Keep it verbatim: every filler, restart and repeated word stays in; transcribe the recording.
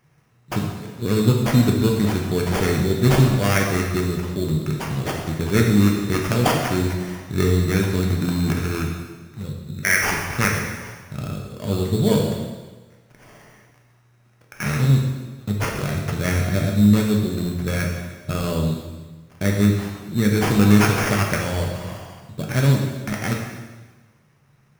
When I look through the bookings report and say, well, this is why they've been reporting this much. Because every week they tell us to, then there's going to be a you know, massive crash uh, all over the world. I don't subscribe to that. I, I've never believed that. Um, I think, yeah, there's some initial shock and all, but I don't, I, I